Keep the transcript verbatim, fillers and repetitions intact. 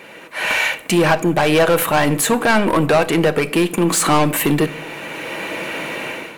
Die hatten barrierefreien Zugang und dort in der Begegnungsraum findet